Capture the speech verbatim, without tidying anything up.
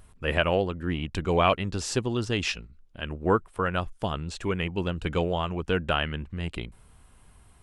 They had all agreed to go out into civilization and work for enough funds to enable them to go on with their diamond making.